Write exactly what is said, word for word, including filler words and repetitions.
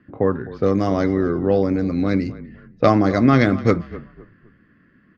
quarter, so not like we were rolling in the money. So I'm like, I'm not gonna put